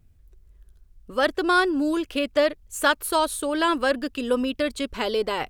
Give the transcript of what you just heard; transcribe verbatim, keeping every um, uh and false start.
वर्तमान मूल खेतर सत्त सौ सोलां वर्ग किलोमीटर च फैले दा ऐ।